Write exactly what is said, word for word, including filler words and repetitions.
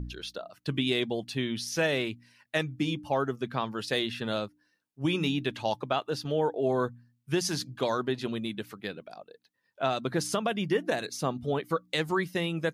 your stuff, to be able to say and be part of the conversation of, we need to talk about this more, or this is garbage and we need to forget about it. Uh, because somebody did that at some point for everything that